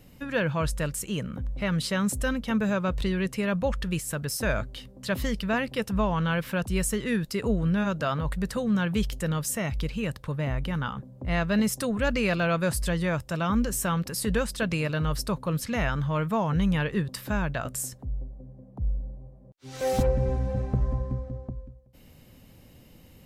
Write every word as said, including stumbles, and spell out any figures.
Turer har ställts in. Hemtjänsten kan behöva prioritera bort vissa besök. Trafikverket varnar för att ge sig ut i onödan och betonar vikten av säkerhet på vägarna. Även i stora delar av Östra Götaland samt sydöstra delen av Stockholms län har varningar utfärdats.